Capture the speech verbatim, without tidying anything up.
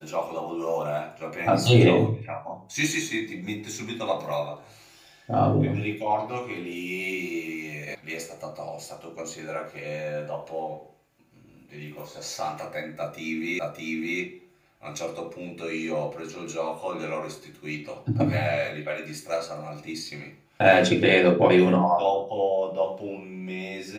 il gioco dopo due ore, eh. Cioè appena Ah inizia il gioco, sì? diciamo. Sì, sì, sì, ti mette subito alla prova. E mi Cavolo. ricordo che lì, lì è stata tosta. Tu considera che dopo, mh, ti dico, sessanta tentativi, tentativi, a un certo punto io ho preso il gioco e gliel'ho restituito, perché i livelli di stress erano altissimi. Eh, ci credo, poi uno... Dopo, dopo un mese